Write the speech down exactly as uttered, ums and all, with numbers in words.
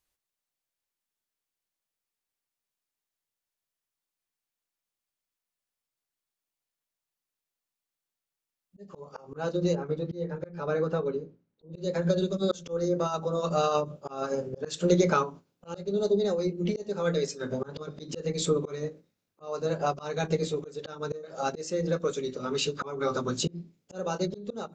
দেখো, আমরা যদি আমি যদি এখানকার খাবারের কথা বলি, তুমি যদি এখানকার যদি কোনো স্টোরে বা কোনো রেস্টুরেন্টে গিয়ে খাও, তাহলে কিন্তু না তুমি না ওই রুটি জাতীয় খাবারটা বেশি পাবে। মানে তোমার পিৎজা থেকে শুরু করে বা ওদের বার্গার থেকে শুরু করে, যেটা আমাদের আহ, দেশে যেটা প্রচলিত, আমি সেই খাবারগুলোর কথা বলছি। তার বাদে কিন্তু না